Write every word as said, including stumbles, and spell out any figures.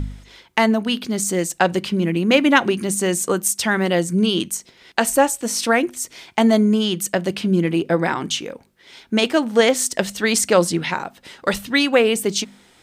and the weaknesses of the community. Maybe not weaknesses, let's term it as needs. Assess the strengths and the needs of the community around you. Make a list of three skills you have or three ways that you